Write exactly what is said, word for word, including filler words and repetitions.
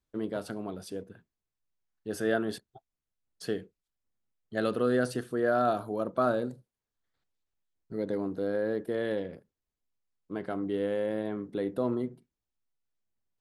en mi casa como a las siete. Y ese día no hice nada. Sí. Y el otro día sí fui a jugar pádel, lo que te conté que me cambié en Playtomic